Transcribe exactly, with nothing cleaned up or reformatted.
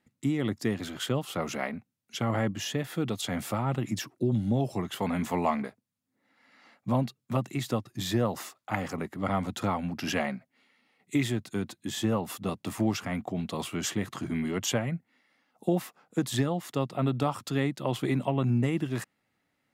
eerlijk tegen zichzelf zou zijn, zou hij beseffen dat zijn vader iets onmogelijks van hem verlangde. Want wat is dat zelf eigenlijk waaraan we trouw moeten zijn? Is het het zelf dat tevoorschijn komt als we slecht gehumeurd zijn? Of het zelf dat aan de dag treedt als we in alle nederigheid